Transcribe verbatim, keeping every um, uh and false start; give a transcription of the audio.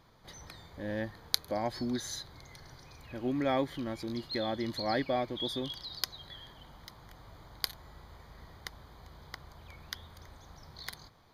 äh, barfuß herumlaufen, also nicht gerade im Freibad oder so.